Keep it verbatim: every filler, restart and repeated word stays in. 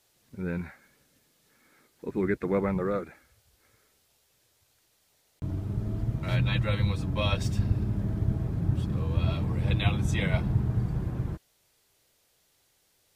and then hopefully we'll get the web on the road. Alright, night driving was a bust, so uh, we're heading out of the Sierra.